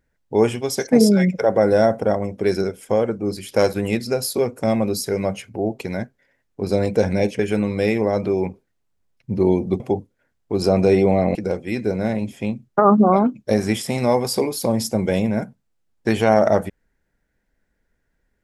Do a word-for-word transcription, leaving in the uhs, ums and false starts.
Hoje você consegue Sim, trabalhar para uma empresa fora dos Estados Unidos da sua cama, do seu notebook, né? Usando a internet, veja no meio lá do, do, do usando aí uma da vida, né? Enfim, aham. existem novas soluções também, né? Você já